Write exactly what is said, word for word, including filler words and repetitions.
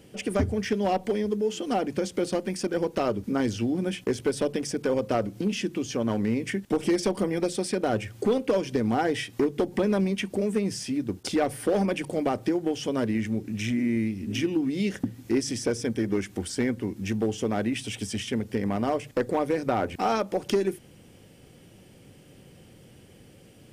que vai continuar apoiando o Bolsonaro. Então esse pessoal tem que ser derrotado nas urnas, esse pessoal tem que ser derrotado institucionalmente, porque esse é o caminho da sociedade. Quanto aos demais, eu estou plenamente convencido que a forma de combater o bolsonarismo, de diluir esses sessenta e dois por cento de bolsonaristas que se estima que tem em Manaus, é com a verdade. Ah, porque ele